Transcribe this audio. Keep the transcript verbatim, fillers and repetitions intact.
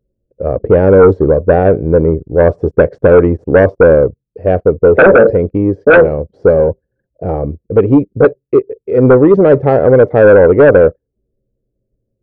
uh, pianos. He loved that, and then he lost his dexterity. He lost the half of both of his pinkies. You know, so. Um, but he, but it, and the reason I tie, I'm going to tie that all together.